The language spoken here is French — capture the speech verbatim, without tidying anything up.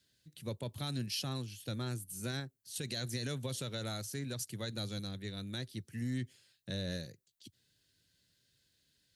qui ne va pas prendre une chance justement en se disant ce gardien-là va se relancer lorsqu'il va être dans un environnement qui est plus... Euh, qui